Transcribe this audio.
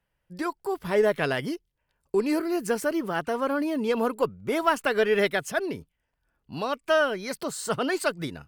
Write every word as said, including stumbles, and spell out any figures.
उद्योगको फाइदाका लागि उनीहरूले जसरी वातावरणीय नियमहरूको बेवास्ता गरिरहेका छन् नि, म त यस्तो सहनै सक्दिनँ।